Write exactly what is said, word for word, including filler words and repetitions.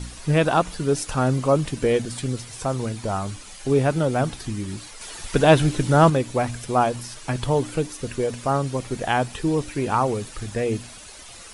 We had up to this time gone to bed as soon as the sun went down, for we had no lamp to use. But as we could now make wax lights, I told Fritz that we had found what would add two or three hours per day